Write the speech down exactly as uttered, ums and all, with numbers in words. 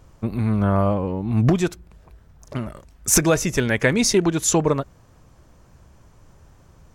будет согласительная комиссия будет собрана.